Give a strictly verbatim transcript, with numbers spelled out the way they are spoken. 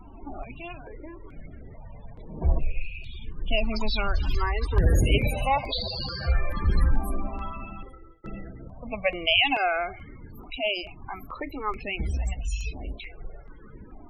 Oh, yeah, yeah. Okay, I think those are mine for eight bucks. With a banana. Okay, I'm clicking on things and it's like